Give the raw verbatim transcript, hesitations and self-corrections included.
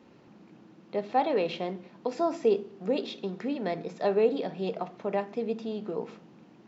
the federation also said wage increment is already ahead of productivity growth